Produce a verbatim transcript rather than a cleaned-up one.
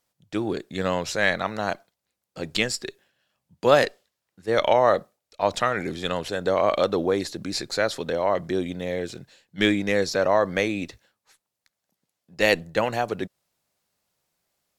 do it. You know what I'm saying? I'm not against it. But there are alternatives, you know what I'm saying? There are other ways to be successful. There are billionaires and millionaires that are made that don't have a degree.